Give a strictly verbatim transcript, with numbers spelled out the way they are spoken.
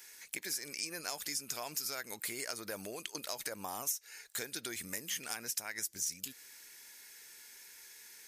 Gibt es in Ihnen auch diesen Traum zu sagen, okay, also der Mond und auch der Mars könnte durch Menschen eines Tages besiedelt?